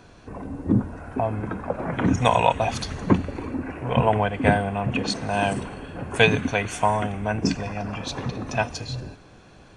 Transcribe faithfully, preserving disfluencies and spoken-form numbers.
Um, there's not a lot left. We've got a long way to go, and I'm just now physically fine, mentally I'm just in tatters.